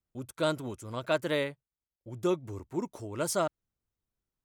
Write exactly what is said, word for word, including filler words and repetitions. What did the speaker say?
उदकांत वचूं नाकात रे. उदक भरपूर खोल आसा!